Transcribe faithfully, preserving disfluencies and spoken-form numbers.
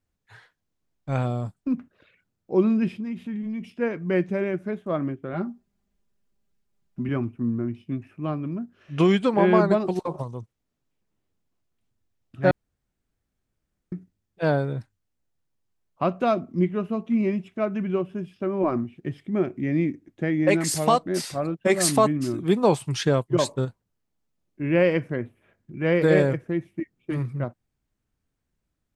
Aa, Onun dışında işte Linux'te B T R F S var mesela. Biliyor musun bilmem hiç Linux kullandın mı? duydum ama Ee, hani bana kullanmadım. Ya- Yani hatta Microsoft'un yeni çıkardığı bir dosya sistemi varmış. Eski mi? Yeni te, yeniden parlatmaya exFAT parlatıyorlar mı exFAT bilmiyorum. Windows mu şey Yok. yapmıştı? R F S. D. R E F S diye bir şey Hı hı. çıkarttı.